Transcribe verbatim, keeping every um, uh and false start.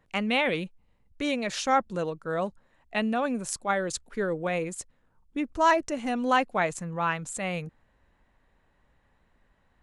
And Mary, being a sharp little girl, and knowing the squire's queer ways, replied to him likewise in rhyme, saying,